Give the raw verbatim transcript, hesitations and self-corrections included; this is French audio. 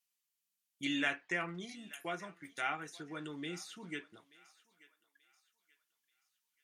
Il la termine trois ans plus tard et se voit nommé sous-lieutenant.